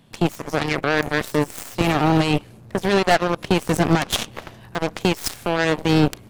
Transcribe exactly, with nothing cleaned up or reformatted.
pieces on your bird versus, you know, only, because really that little piece isn't much of a piece for the